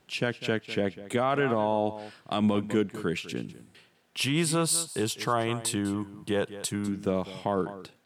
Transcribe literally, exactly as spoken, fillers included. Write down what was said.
Check, check, check. Got it all. I'm a good Christian. Jesus is trying to get to the heart